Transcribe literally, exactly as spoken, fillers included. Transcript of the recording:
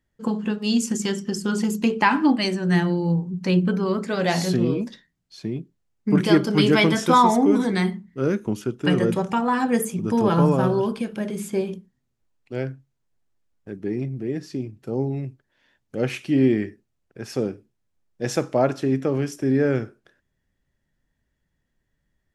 compromisso, se as pessoas respeitavam mesmo, né, o, o tempo do outro, o horário do Sim, outro. sim. Porque Então também podia vai da acontecer tua essas honra, coisas. né? É, com Vai certeza, da vai tua palavra, assim, da pô, tua ela palavra. falou que ia aparecer. É, é bem, bem assim. Então, eu acho que essa, essa parte aí talvez teria